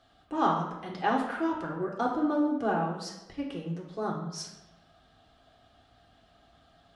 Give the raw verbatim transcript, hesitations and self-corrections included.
Bob and Alf Cropper were up among the boughs picking the plums.